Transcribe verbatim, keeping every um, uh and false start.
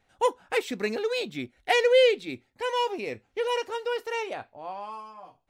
Oh, I should bring a Luigi. Hey, Luigi, come over here. You gotta come to Australia. Oh.